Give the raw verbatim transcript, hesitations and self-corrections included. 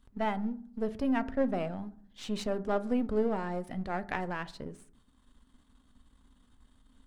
Then, lifting up her veil, she showed lovely blue eyes and dark eyelashes.